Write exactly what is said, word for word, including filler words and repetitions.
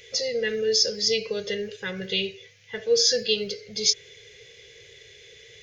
Two members of the Gordon family have also gained distinction.